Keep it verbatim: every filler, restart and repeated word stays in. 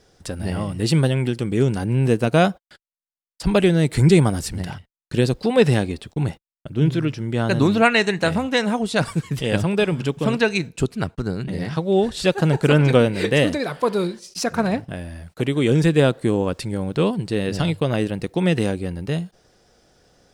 있잖아요. 네. 내신 반영률도 매우 낮은 데다가 선발 인원이 굉장히 많았습니다. 네. 그래서 꿈의 대학이었죠. 꿈의. 논술을 준비하는 그러니까 논술 하는 애들은 일단 네. 성대는 하고 시작하는 네, 성대를 무조건 성적이 좋든 나쁘든 네. 네. 하고 시작하는 그런 성적, 거였는데 성적이 나빠도 시작하나요? 네. 그리고 연세대학교 같은 경우도 이제 네. 상위권 아이들한테 꿈의 대학이었는데